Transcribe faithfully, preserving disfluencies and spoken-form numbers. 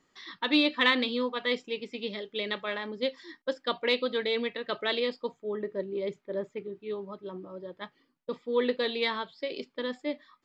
अभी ये खड़ा नहीं हो पाता इसलिए किसी की हेल्प लेना पड़ रहा है मुझे। बस कपड़े को जो डेढ़ मीटर कपड़ा लिया उसको फ़ोल्ड कर लिया इस तरह से क्योंकि वो बहुत लंबा हो जाता है। तो फ़ोल्ड कर लिया हाफ से इस तरह से